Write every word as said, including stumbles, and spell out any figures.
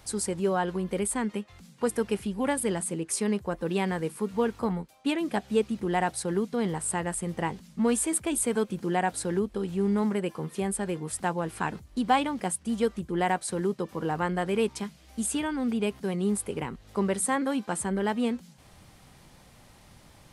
sucedió algo interesante, puesto que figuras de la selección ecuatoriana de fútbol como Piero Hincapié, titular absoluto en la saga central, Moisés Caicedo, titular absoluto y un hombre de confianza de Gustavo Alfaro, y Byron Castillo, titular absoluto por la banda derecha, hicieron un directo en Instagram, conversando y pasándola bien,